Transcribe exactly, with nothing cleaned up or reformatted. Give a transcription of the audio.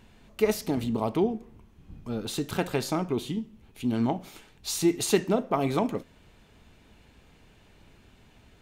Qu'est-ce qu'un vibrato? euh, C'est très très simple aussi, finalement. C'est cette note, par exemple,